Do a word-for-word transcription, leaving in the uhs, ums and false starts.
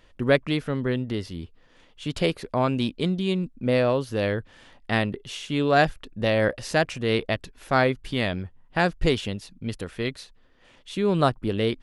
directly from Brindisi. She takes on the Indian males there, and she left there Saturday at five p.m. Have patience, Mister Fix. She will not be late.